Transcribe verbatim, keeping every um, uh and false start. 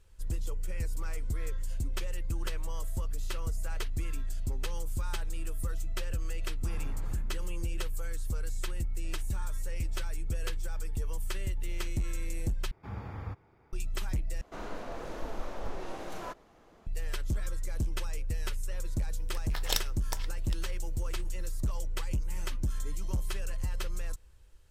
Bitch, your pants might rip. You better do that motherfucking show inside the biddy. Maroon five need a verse, you better make it witty. Then we need a verse for the Swifties. Top say drop, you better drop and give them fifty. We pipe that down. Travis got you white down. Savage got you white down. Like your label, boy, you in a scope right now. And you gon' feel the aftermath.